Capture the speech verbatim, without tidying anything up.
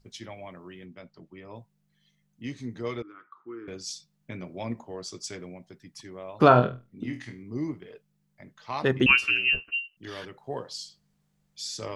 that you don't want to reinvent the wheel, you can go to that quiz in the one course, let's say the one fifty-two L, claro. And you can move it and copy it to your other course. So